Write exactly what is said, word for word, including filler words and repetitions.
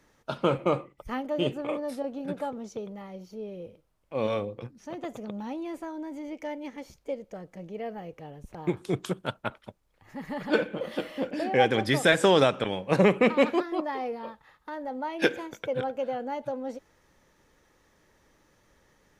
さんかげつぶりのジョギングかもしれないし、うん、それたちが毎朝同じ時間に走ってるとは限らないからさ。いやでも実際そうだったもん。判断が判断毎日走ってるわけではないと思うし。